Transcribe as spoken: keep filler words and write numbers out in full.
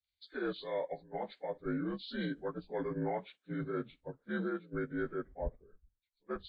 space uh, of notch pathway, you will see what is called a notch cleavage or cleavage mediated pathway. Let's